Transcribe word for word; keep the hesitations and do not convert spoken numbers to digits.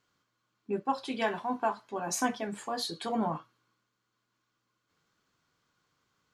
Le Portugal remporte pour la cinquième fois ce tournoi.